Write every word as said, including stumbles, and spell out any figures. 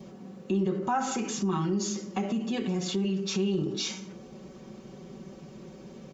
In the past six months, attitude has really changed.